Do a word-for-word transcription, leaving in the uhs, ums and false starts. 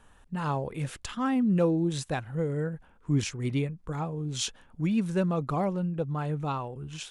Now, if Time knows that her, whose radiant brows weave them a garland of my vows,